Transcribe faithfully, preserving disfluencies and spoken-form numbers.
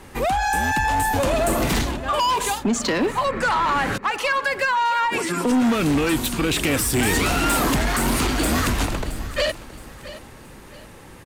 Oh, Mister? Oh, God! I killed a guy! Uma noite para esquecer.